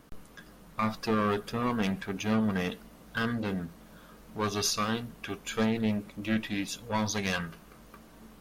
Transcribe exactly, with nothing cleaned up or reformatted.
After returning to Germany, "Emden" was assigned to training duties once again.